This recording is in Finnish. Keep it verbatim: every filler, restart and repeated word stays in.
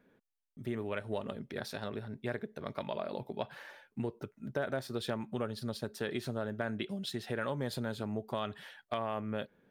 viime vuoden huonoimpia. Sehän oli ihan järkyttävän kamala elokuva. Mutta tä- tässä tosiaan unohdin sanoa, että se Islantilainen bändi on siis heidän omien sanansa mukaan um,